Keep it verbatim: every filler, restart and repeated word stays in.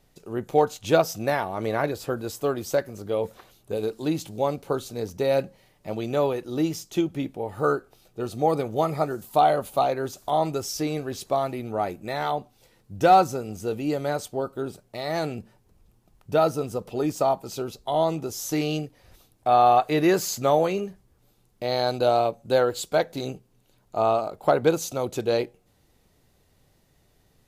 reports just now, I mean, I just heard this thirty seconds ago, that at least one person is dead, and we know at least two people hurt. There's more than one hundred firefighters on the scene responding right now. Dozens of E M S workers and dozens of police officers on the scene. Uh, it is snowing, and uh, they're expecting uh, quite a bit of snow today.